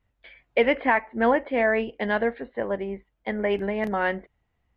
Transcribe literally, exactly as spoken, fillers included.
It attacked military and other facilities and laid landmines